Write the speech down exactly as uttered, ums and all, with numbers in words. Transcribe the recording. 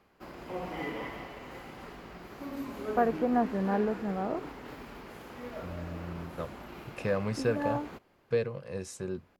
Parque Nacional Los Nevados. Mm, no, queda muy cerca, no. Pero es el